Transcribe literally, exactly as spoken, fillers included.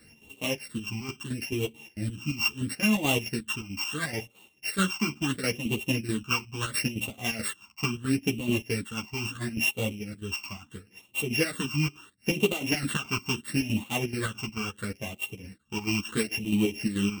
Fox's marketing for it, and he's internalized it to himself. Starts to the point that I think it's going to be a great blessing to us to reap the benefits of his own study of this chapter. So, Jeff, if you think about John chapter fifteen, how would you like to direct our thoughts today? Well, it's great to be with you.